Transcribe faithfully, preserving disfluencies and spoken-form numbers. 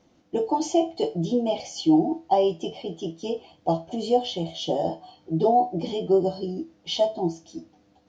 Le concept d'immersion a été critiqué par plusieurs chercheurs, dont Grégory Chatonsky.